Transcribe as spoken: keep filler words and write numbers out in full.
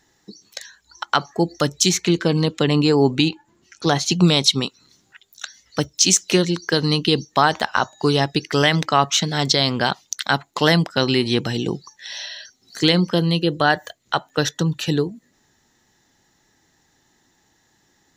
आपको पच्चीस किल करने पड़ेंगे, वो भी क्लासिक मैच में। पच्चीस किल करने के बाद आपको यहाँ पे क्लेम का ऑप्शन आ जाएगा, आप क्लेम कर लीजिए भाई लोग। क्लेम करने के बाद आप कस्टम खेलो।